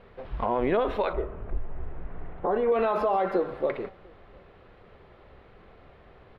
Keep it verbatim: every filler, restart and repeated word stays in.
Um, you know what? Fuck it. I already went outside, so fuck it.